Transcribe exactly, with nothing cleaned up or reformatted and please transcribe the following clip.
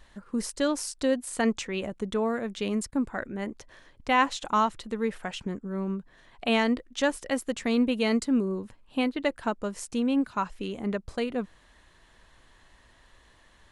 who still stood sentry at the door of Jane's compartment, dashed off to the refreshment room, and, just as the train began to move, handed a cup of steaming coffee and a plate of